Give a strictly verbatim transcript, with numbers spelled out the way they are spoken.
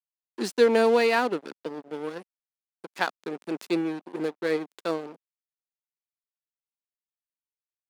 "Is there no way out of it, little boy?" the captain continued in a grave tone.